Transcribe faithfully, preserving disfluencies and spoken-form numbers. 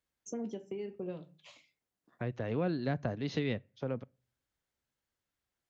Son muchos círculos. Ahí está, igual ya está, lo hice bien. Solo